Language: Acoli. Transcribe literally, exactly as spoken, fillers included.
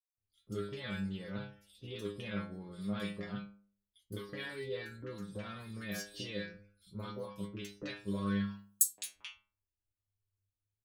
lutino anyira ki lutino awobe maga oketo iye dul dano me acel ma gwokkogi tek loyo.